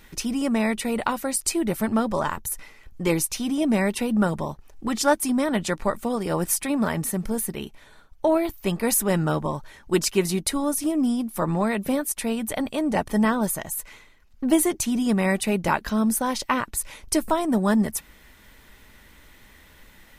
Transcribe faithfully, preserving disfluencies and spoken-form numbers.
T D Ameritrade offers two different mobile apps. There's T D Ameritrade Mobile, which lets you manage your portfolio with streamlined simplicity, or Thinkorswim Mobile, which gives you tools you need for more advanced trades and in-depth analysis. Visit tdameritrade.com slash apps to find the one that's